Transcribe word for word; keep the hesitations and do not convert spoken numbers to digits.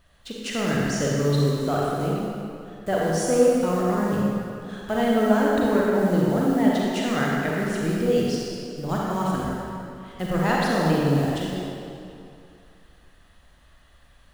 "Charm," said Rosalie thoughtfully. "That will save our army. But I am allowed to work only one magic charm every three days, not oftener, and perhaps I'll need the magic."